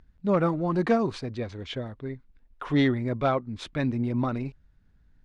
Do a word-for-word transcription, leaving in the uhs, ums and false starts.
"No, I don't want to go," said Jessica sharply. "Queering about and spending your money."